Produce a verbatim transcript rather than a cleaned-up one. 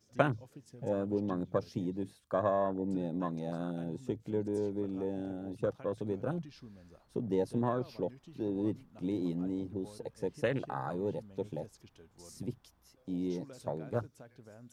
Eh, hvor mange par ski du skal ha, hvor mange sykler du vil eh, kjøpe og så videre. Så det som har slått virkelig inn i hos X X L er jo rett og slett svikt i salget.